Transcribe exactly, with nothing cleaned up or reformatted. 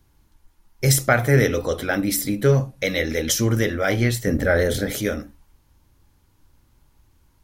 Es parte del Ocotlán Distrito en el del sur del Valles Centrales región.